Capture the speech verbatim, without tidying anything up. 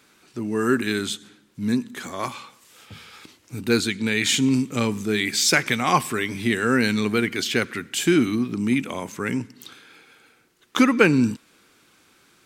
The word is mincha, the designation of the second offering here in Leviticus chapter two, the meat offering. Could have been